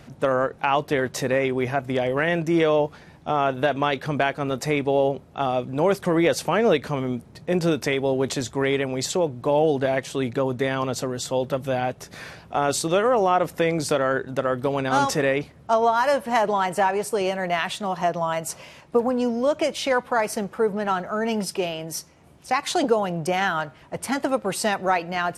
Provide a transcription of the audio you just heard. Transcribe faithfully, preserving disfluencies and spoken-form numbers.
that are out there today. We have the Iran deal uh, that might come back on the table. Uh, North Korea is finally coming into the table, which is great, and we saw gold actually go down as a result of that. Uh, so there are a lot of things that are that are going on well, today. A lot of headlines, obviously international headlines, but when you look at share price improvement on earnings gains, it's actually going down a tenth of a percent right now. It's